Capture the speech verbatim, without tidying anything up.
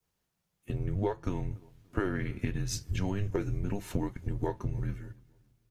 In New Wacom Prairie, it is joined by the Middle Fork New Wacom River.